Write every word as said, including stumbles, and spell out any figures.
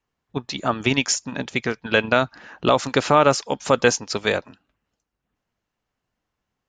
und die am wenigsten entwickelten Länder laufen Gefahr, das Opfer dessen zu werden.